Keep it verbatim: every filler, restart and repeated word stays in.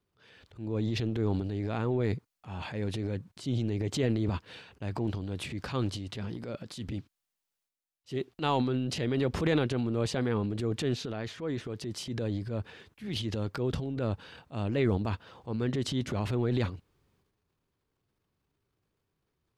通过医生对我们的一个安慰啊，还有这个信心的一个建立吧，来共同的去抗击这样一个疾病。行，那我们前面就铺垫了这么多，下面我们就正式来说一说这期的一个具体的沟通的呃内容吧。我们这期主要分为两